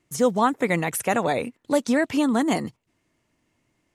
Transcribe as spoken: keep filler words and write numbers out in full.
you'll want for your next getaway, like European linen.